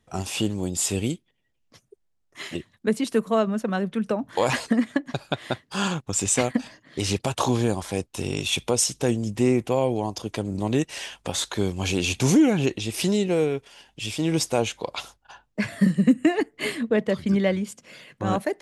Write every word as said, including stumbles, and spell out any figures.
un film ou une série. Et Bah si, je te crois, moi ça m'arrive tout le temps. ouais, bon, c'est ça. Et j'ai pas trouvé en fait. Et je sais pas si t'as une idée toi ou un truc à me demander parce que moi j'ai j'ai tout vu. Hein. J'ai j'ai fini le j'ai fini le stage quoi. Ouais, t'as Truc de fini la fou. liste. Bah, en Ouais. fait,